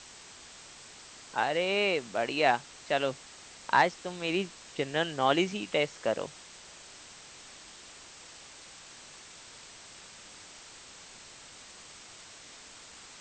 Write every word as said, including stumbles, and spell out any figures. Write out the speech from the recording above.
अरे बढ़िया। चलो आज तुम मेरी जनरल नॉलेज ही टेस्ट करो।